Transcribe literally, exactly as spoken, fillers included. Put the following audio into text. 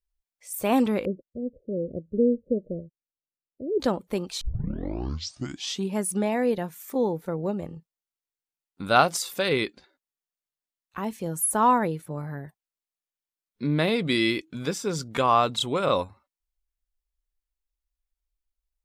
Sandra is actually a blue sugar. I don't think she, she has married a fool for women. That's fate. I feel sorry for her. Maybe this is God's will.